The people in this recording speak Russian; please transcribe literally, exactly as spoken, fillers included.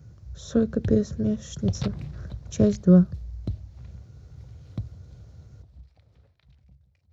сойка пересмешница часть два